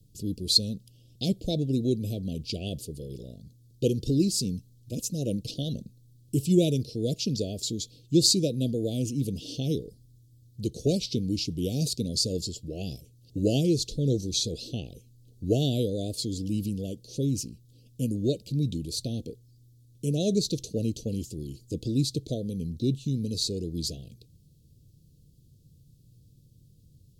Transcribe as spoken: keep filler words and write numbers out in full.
three percent, I probably wouldn't have my job for very long. But in policing, that's not uncommon. If you add in corrections officers, you'll see that number rise even higher. The question we should be asking ourselves is why? Why is turnover so high? Why are officers leaving like crazy? And what can we do to stop it? In August of twenty twenty-three, the police department in Goodhue, Minnesota resigned.